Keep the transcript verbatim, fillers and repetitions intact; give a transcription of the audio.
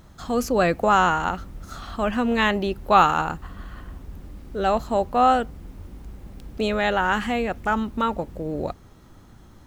เขาสวยกว่าเขาทำงานดีกว่าแล้วเขาก็มีเวลาให้กับตั้มมากกว่ากูอะ